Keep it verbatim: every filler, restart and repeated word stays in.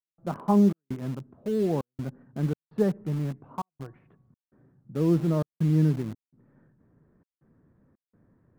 the hungry and the poor and the, and the sick and the impoverished, those in our community.